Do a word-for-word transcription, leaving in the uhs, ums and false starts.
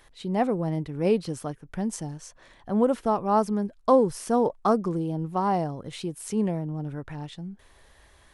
She never went into rages like the princess, and would have thought Rosamond oh so ugly and vile if she had seen her in one of her passions.